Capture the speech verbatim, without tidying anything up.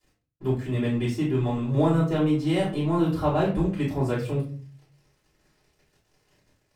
Donc une M N B C demande moins d'intermédiaires et moins de travail, donc les transactions